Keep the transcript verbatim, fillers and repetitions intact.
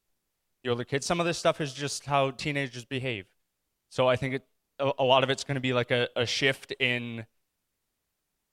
the older kids. Some of this stuff is just how teenagers behave. So I think it, a, a lot of it's going to be like a, a shift in